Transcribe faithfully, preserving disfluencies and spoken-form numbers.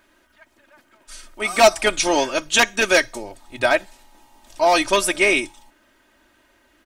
We got control. Objective Echo. You died? Oh, you closed the gate.